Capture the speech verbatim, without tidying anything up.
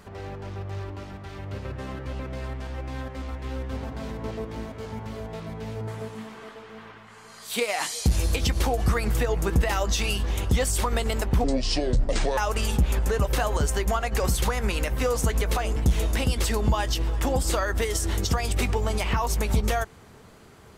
Yeah, is your pool green filled with algae? You're swimming in the pool so cloudy. Little fellas, they wanna go swimming. It feels like you're fighting, paying too much. Pool service, strange people in your house make you nervous.